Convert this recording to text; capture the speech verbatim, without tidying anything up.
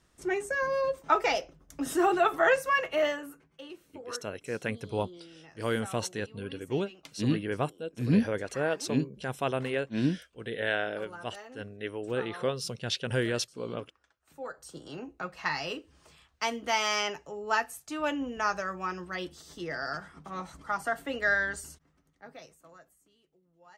myself. Okay, so the first one is a stark. Jag tänkte på, vi har ju en fastighet nu där vi bor som mm. ligger vid vattnet och mm. det är höga träd som mm. kan falla ner mm. och det är vattennivåer i sjön som kanske kan höjas på fourteen. Okay. And then let's do another one right here. Oh, cross our fingers. Okay, so let's see what